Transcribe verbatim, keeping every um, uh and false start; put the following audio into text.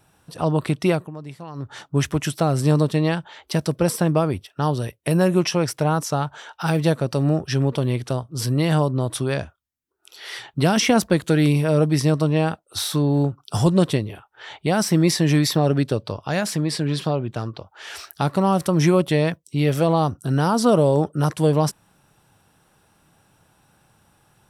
alebo keď ty ako mladý chalan budeš počuť stále znehodnotenia, ťa to prestane baviť. Naozaj, energiu človek stráca aj vďaka tomu, že mu to niekto znehodnocuje. Ďalší aspekt, ktorý robí znehodnotenia, sú hodnotenia. Ja si myslím, že by sme mali robiť toto a ja si myslím, že by sme mali robiť tamto. Ako náhle v tom živote je veľa názorov na tvoj vlastný